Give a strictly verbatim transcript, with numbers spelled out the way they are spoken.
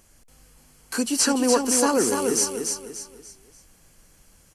Could you tell me what the salary is?